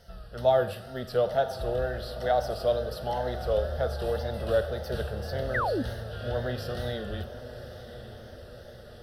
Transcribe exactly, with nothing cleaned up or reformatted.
large retail pet stores. We also sell to the small retail pet stores indirectly to the consumers. More recently, we